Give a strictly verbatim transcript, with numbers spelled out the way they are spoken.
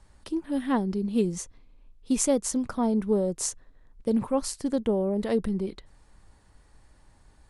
Taking her hand in his, he said some kind words, then crossed to the door and opened it.